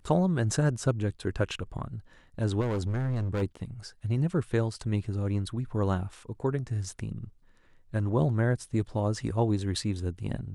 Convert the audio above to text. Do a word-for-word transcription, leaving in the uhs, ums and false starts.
Solemn and sad subjects are touched upon, as well as merry and bright things, and he never fails to make his audience weep or laugh, according to his theme, and well merits the applause he always receives at the end.